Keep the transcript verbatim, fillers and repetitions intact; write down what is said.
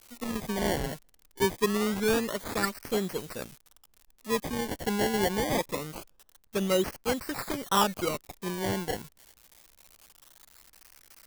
More is the Museum of South Kensington, which is, to many Americans, the most interesting object in London.